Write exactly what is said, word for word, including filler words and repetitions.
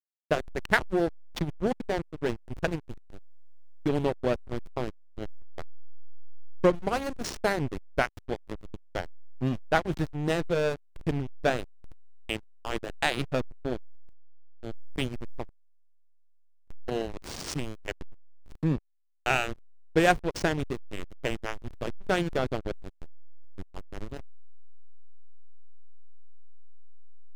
So the catwalk, she was walking down the ring and telling people, you're not worth my time. From my understanding, that's what it was about. Mm. That was just never conveyed in either A, her performance, or B, the content, or C, everything. Mm. Um, but that's what Sammy did here. He came out and was like, no, you guys aren't worth my time.